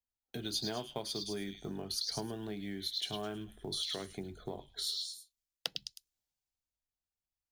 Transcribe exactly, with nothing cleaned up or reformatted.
It is now possibly the most commonly used chime for striking clocks.